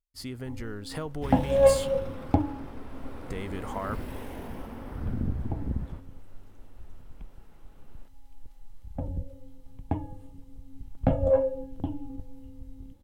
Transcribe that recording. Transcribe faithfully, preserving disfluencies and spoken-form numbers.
The Avengers, Hellboy meets David Harp.